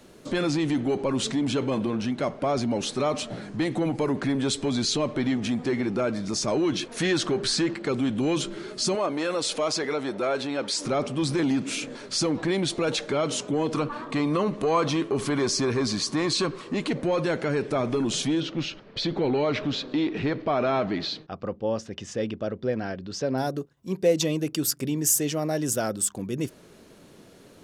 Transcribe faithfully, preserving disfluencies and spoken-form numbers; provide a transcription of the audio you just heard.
Penas em vigor para os crimes de abandono de incapaz e maus-tratos, bem como para o crime de exposição a perigo de integridade da saúde física ou psíquica do idoso, são amenas face à gravidade em abstrato dos delitos. São crimes praticados contra quem não pode oferecer resistência e que podem acarretar danos físicos, psicológicos e irreparáveis. A proposta que segue para o plenário do Senado impede ainda que os crimes sejam analisados com benefício.